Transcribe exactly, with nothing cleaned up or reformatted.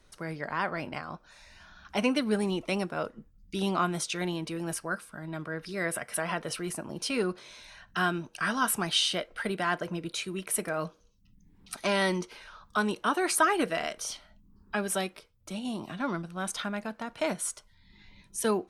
where you're at right now. I think the really neat thing about being on this journey and doing this work for a number of years, because I had this recently too, um, I lost my shit pretty bad, like maybe two weeks ago. And on the other side of it, I was like, dang, I don't remember the last time I got that pissed. So